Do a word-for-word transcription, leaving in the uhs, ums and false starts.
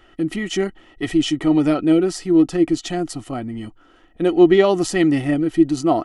In future, if he should come without notice, he will take his chance of finding you, and it will be all the same to him if he does not.